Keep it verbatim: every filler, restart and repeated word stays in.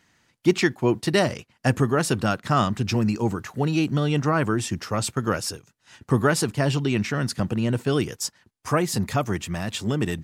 Get your quote today at Progressive dot com to join the over twenty-eight million drivers who trust Progressive. Progressive Casualty Insurance Company and Affiliates. Price and coverage match limited